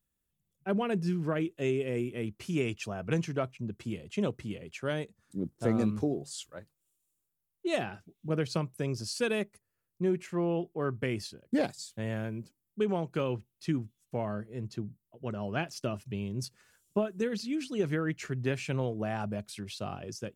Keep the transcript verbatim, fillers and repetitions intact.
I wanted to write a, a, a pH lab, an introduction to pH. You know pH, right? Thing um, in pools, right? Yeah, whether something's acidic, neutral, or basic. Yes. And we won't go too far into what all that stuff means, but there's usually a very traditional lab exercise that